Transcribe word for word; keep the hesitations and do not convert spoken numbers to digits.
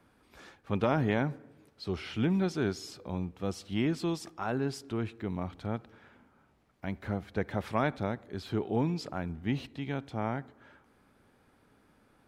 Von daher, so schlimm das ist und was Jesus alles durchgemacht hat, ein Kar- der Karfreitag ist für uns ein wichtiger Tag,